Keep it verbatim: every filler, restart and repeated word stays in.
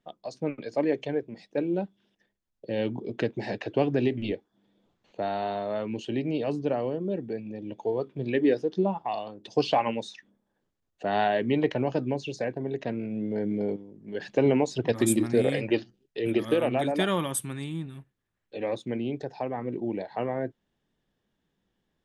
اصلا ايطاليا كانت محتله، آه، ج- كانت مح- كانت واخده ليبيا. فموسوليني اصدر اوامر بان القوات من ليبيا تطلع، آه، تخش على مصر. فمين اللي كان واخد مصر ساعتها؟ مين اللي كان م- م- محتل مصر؟ كانت انجلترا. العثمانيين. انجل... الع- انجلترا، لا لا لا. انجلترا والعثمانيين اه. العثمانيين كانت حرب العالميه الاولى. الحرب العالميه